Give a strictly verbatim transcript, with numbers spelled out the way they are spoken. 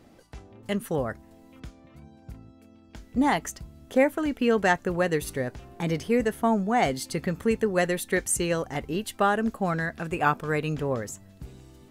and floor. Next, carefully peel back the weather strip and adhere the foam wedge to complete the weather strip seal at each bottom corner of the operating doors.